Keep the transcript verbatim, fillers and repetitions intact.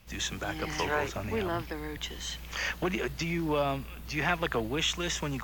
do some backup yeah, vocals right. on the we album. We love the Roaches. What do you do? You um, do you have like a wish list when you